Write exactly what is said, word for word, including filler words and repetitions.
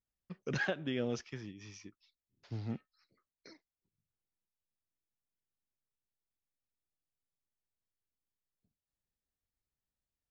Digamos que sí, sí, sí. Ujú.